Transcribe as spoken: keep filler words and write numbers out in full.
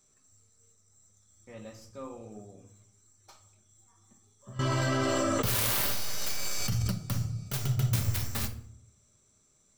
Okay, let's go.